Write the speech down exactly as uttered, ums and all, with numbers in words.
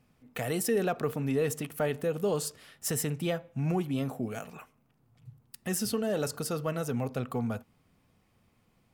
carece de la profundidad de Street Fighter dos, se sentía muy bien jugarlo. Esa es una de las cosas buenas de Mortal Kombat.